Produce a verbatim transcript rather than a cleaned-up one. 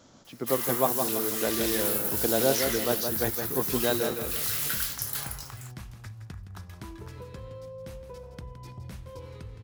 Tu peux pas prévoir d'aller euh, au Canada si le match il va être au final. Euh,